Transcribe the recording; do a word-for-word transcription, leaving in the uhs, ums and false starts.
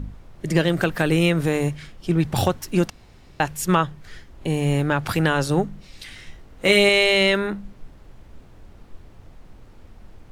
אתגרים כלכליים, וכאילו היא פחות יותר לעצמה מהבחינה הזו.